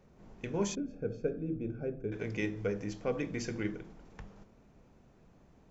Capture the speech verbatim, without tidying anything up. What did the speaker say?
Emotions have sadly been heightened again by this public disagreement.